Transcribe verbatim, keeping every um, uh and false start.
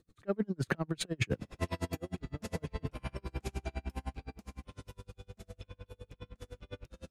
covered in this conversation.